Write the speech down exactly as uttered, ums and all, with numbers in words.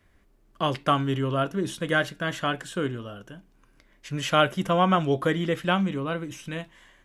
alttan veriyorlardı ve üstüne gerçekten şarkı söylüyorlardı. Şimdi şarkıyı tamamen vokaliyle falan veriyorlar ve üstüne